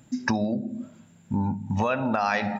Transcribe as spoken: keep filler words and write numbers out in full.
two one nine